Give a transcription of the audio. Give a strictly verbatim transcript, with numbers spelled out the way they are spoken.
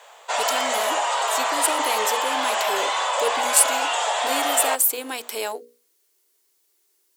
बिथांनो जिगुजौ दाइनजिब्रै मायथाइयाव पद्मश्री, नैरोजा से मायथाइयाव